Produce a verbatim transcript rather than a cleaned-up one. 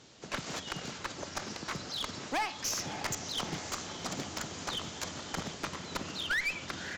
Rex!